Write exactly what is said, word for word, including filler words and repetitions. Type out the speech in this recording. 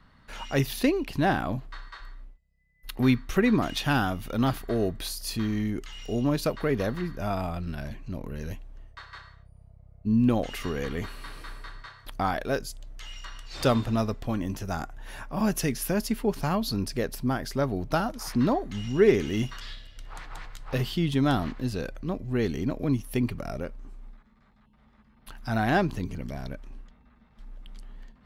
I think now we pretty much have enough orbs to almost upgrade every... Ah, no, not really. Not really. Alright, let's dump another point into that. Oh, it takes thirty-four thousand to get to max level. That's not really a huge amount, is it? Not really, not when you think about it. And I am thinking about it.